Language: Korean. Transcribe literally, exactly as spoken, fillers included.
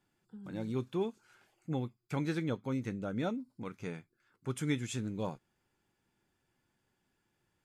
음. 만약 이것도 뭐 경제적 여건이 된다면 뭐 이렇게 보충해 주시는 것.